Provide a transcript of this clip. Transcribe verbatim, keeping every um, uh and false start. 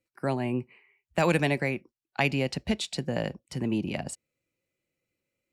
grilling, that would have been a great idea to pitch to the to the media.